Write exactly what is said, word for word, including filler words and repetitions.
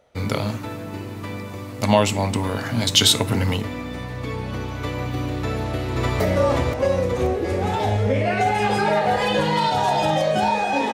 And uh, the Mars One door is just open to me.